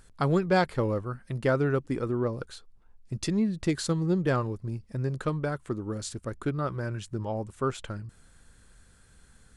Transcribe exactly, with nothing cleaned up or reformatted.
I went back, however, and gathered up the other relics, intending to take some of them down with me and then come back for the rest if I could not manage them all the first time.